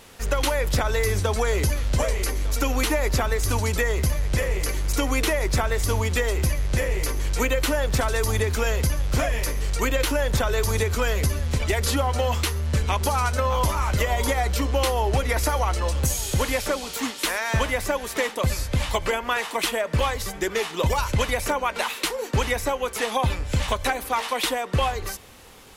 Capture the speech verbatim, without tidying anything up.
It's the wave, Charlie, it's the wave. Still we there, Charlie, still we there. Still we there, Charlie, still we there. We the claim, Charlie, we the claim. We the claim, Charlie, we the claim. Yeah, Jomo, Abano, yeah, yeah, Jubo. What do you say, Wano? What do you say with tweets? What do you say with status? Cobra mind, crochet boys, they make block. What do you say with that? What do you say with Teho? Kotai for crochet boys.